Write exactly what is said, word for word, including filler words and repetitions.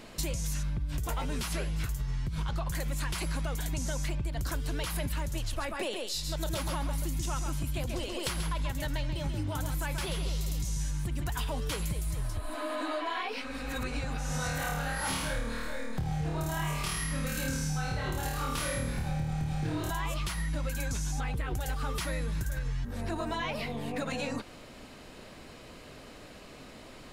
chicks, but I move sick. I got a clever tactic, I don't think no click didn't come to make friends. High bitch by bitch, no, no, no karma feature, pussies get weird. I am the main meal, you are the side dish, so you better hold this. Who am I? Who are you? Find out when I come through. Who am I? Who are you? Find out when I come through. Who am I? Who are you? Find out when I come through. Who am I? Who are you?